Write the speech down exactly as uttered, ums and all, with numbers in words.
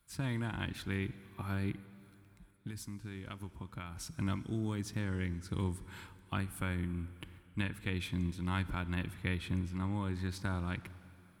Saying that, actually, I listen to other podcasts and I'm always hearing sort of iPhone notifications and iPad notifications, and I'm always just uh, like,